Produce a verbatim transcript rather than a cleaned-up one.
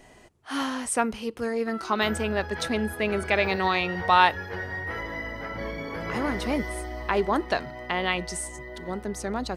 Some people are even commenting that the twins thing is getting annoying, but I want twins. I want them, and I just want them so much.